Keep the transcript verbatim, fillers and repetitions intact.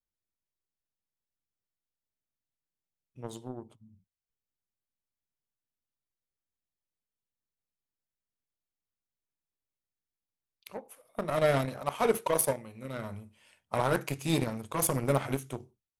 مظبوط. هو فعلا انا يعني انا حالف قسم ان انا يعني على حاجات كتير، يعني القسم اللي انا حلفته